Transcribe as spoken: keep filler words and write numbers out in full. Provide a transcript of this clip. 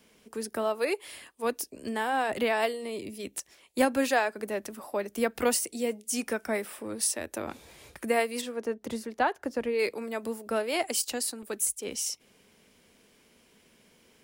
из головы вот на реальный вид. Я обожаю, когда это выходит. Я просто, я дико кайфую с этого. Когда я вижу вот этот результат, который у меня был в голове, а сейчас он вот здесь.